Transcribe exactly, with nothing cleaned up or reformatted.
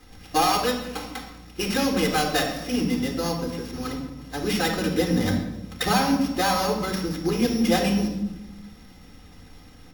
Father, he told me about that scene in his office this morning. I wish I could have been there. Clarence Darrow versus William Jennings